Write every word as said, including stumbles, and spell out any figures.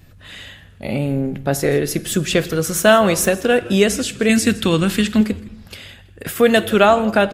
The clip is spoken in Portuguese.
em, para ser tipo, subchefe de recepção, etcétera. E essa experiência toda fez com que... Foi natural um bocado